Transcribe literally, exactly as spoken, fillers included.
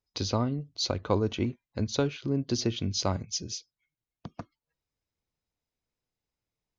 design, psychology, and social and decision sciences.